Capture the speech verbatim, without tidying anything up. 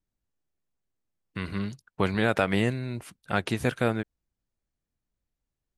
Ujú. Pues mira, también f- aquí cerca donde